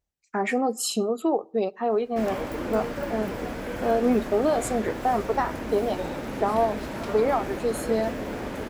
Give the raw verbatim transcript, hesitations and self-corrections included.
产生的情愫，对，它有一点点这个，嗯呃，女同的性质，但不大，一点点。然后围绕着这些